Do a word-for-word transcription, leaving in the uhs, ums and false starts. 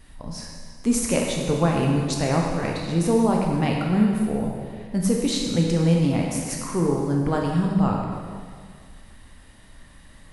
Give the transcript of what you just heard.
This sketch of the way in which they operated is all I can make room for, and sufficiently delineates this cruel and bloody humbug.